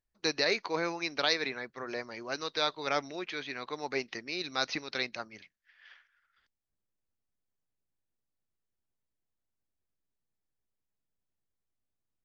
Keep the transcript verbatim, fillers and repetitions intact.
Desde ahí coges un InDriver y no hay problema. Igual no te va a cobrar mucho, sino como veinte mil, máximo treinta mil.